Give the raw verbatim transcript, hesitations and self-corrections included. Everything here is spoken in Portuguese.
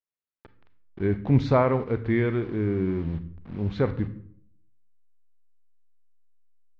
começaram a ter um certo tipo